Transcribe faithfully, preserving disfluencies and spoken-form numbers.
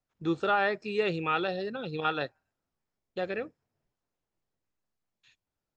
दूसरा है कि ये हिमालय है ना, हिमालय। क्या करे हो?